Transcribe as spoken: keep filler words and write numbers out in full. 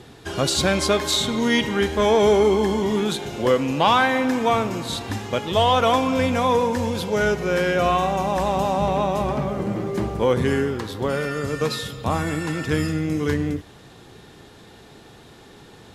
A sense of sweet repose were mine once, but Lord only knows where they are. For here's where the spine-tingling